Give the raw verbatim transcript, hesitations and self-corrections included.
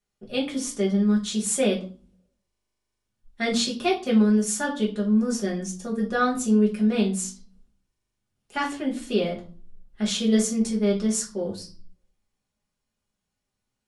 interested in what she said, and she kept him on the subject of muslins till the dancing recommenced. Catherine feared, as she listened to their discourse,